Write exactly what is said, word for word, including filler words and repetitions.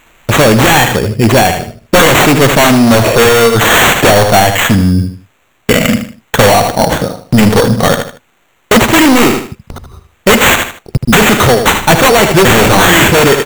So exactly, exactly. But a super fun, like, horror, stealth action game. Co-op also, the important part. It's pretty neat. It's difficult. I felt like this was a hard